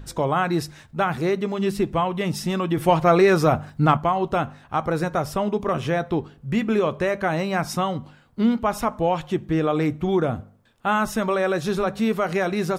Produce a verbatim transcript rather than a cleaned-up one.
escolares da Rede Municipal de Ensino de Fortaleza. Na pauta, a apresentação do projeto Biblioteca em Ação, um passaporte pela leitura. A Assembleia Legislativa realiza